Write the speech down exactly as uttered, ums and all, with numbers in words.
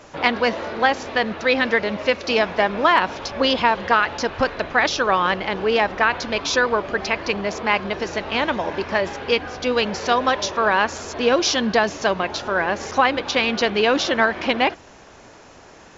And with less than three hundred fifty of them left, we have got to put the pressure on, and we have got to make sure we're protecting this magnificent animal because it's doing so much for us. The ocean does so much for us. Climate change and the ocean are connected.